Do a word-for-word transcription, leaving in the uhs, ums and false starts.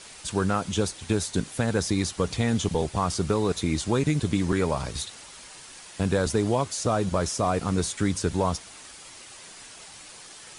were not just distant fantasies but tangible possibilities waiting to be realized. And as they walked side by side on the streets of Los